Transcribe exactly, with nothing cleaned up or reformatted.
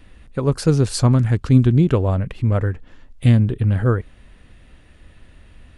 "It looks as if someone had cleaned a needle on it," he muttered, "and in a hurry."